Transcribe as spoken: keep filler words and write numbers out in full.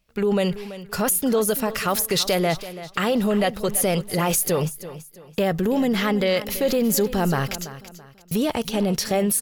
Blumen, kostenlose Verkaufsgestelle, hundert Prozent Leistung. Der Blumenhandel für den Supermarkt. Wir erkennen Trends